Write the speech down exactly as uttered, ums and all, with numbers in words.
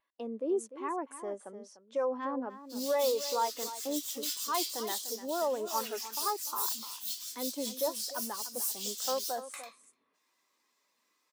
In these paroxysms, Johanna raved like an ancient pythoness whirling on her tripod, and to just about the same purpose.